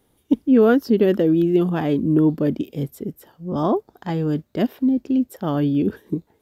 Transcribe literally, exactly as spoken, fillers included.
You want to know the reason why nobody eats it? Well, I would definitely tell you.